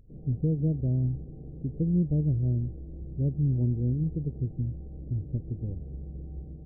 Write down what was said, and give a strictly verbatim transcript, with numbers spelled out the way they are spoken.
She says that down. She took me by the hand, led me wandering into the kitchen, and shut the door.